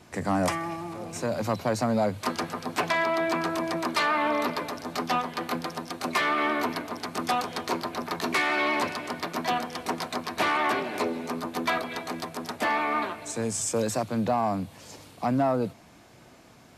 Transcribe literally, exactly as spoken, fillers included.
Kind of. So if I play something like... So it's, so it's up and down. I know that